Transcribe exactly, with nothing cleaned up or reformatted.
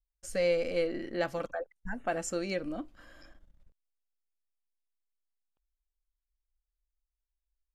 el- la fortaleza para subir, ¿no?